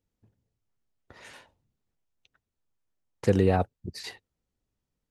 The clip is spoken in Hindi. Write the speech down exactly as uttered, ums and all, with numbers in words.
चलिए आप कुछ।